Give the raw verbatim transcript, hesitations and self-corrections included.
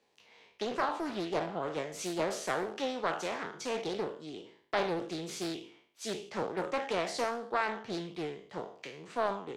警方呼籲任何人士有手機或者行車記錄儀、閉路電視截圖錄得嘅相關片段同警方聯